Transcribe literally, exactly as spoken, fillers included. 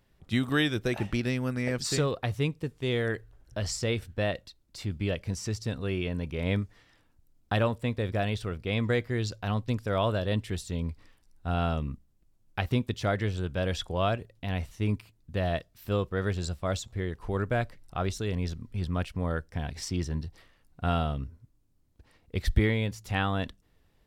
Do you agree that they could beat anyone in the A F C? So I think that they're a safe bet to be like consistently in the game. I don't think they've got any sort of game breakers. I don't think they're all that interesting. Um, I think the Chargers are the better squad, and I think that Phillip Rivers is a far superior quarterback, obviously, and he's he's much more kind of like seasoned. Um, experience, talent.